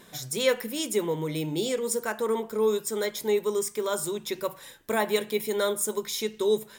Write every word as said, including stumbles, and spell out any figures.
Где к видимому ли миру, за которым кроются ночные вылазки лазутчиков, проверки финансовых счетов,